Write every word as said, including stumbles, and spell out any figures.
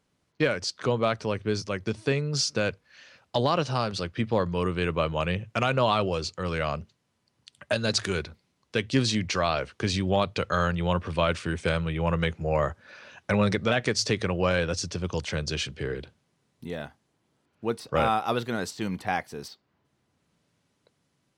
Yeah, it's going back to like business, like the things that a lot of times like people are motivated by money, and I know I was early on, and that's good. That gives you drive because you want to earn, you want to provide for your family, you want to make more, and when that gets taken away, that's a difficult transition period. Yeah, what's right. uh, I was going to assume taxes.